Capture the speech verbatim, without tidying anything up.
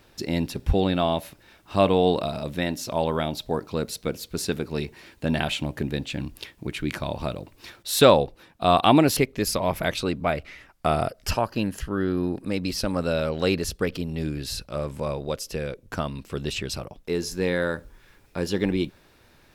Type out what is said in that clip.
into pulling off huddle uh, events all around Sport Clips, but specifically the national convention, which we call Huddle. So uh, I'm going to kick this off actually by uh, talking through maybe some of the latest breaking news of uh, what's to come for this year's Huddle. Is there is there going to be